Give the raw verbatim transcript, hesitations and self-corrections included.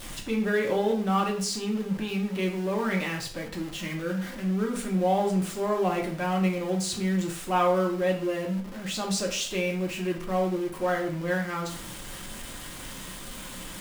Being very old, knotted, seamed, and beamed gave a lowering aspect to the chamber, and roof and walls and floor alike abounding in old smears of flour, red lead, or some such stain which it had probably acquired in warehouse.